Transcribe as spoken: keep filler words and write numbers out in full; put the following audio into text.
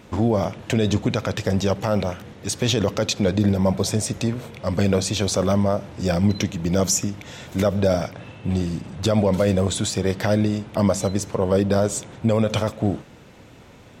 Huwa tunajikuta katika njia panda, especially wakati tunadili na mambo sensitive ambayo inahusisha usalama ya mtu kibinafsi, labda ni jambo ambayo inahusu serikali ama service providers, na unataka ku